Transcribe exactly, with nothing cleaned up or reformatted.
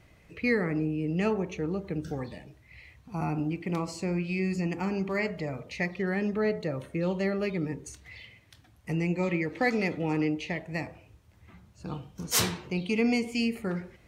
appear on you, you know what you're looking for then. Um, you can also use an unbred doe. Check your unbred doe, feel their ligaments, and then go to your pregnant one and check them. So, let's say thank you to Missy for